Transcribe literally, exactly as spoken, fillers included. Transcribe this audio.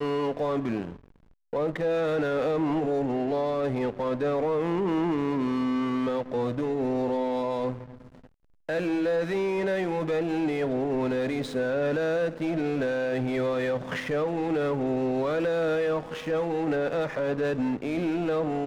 قبل وكان أمر الله قدرا مقدورا الذين يبلغون رسالات الله ويخشونه ولا يخشون أحدا إلا الله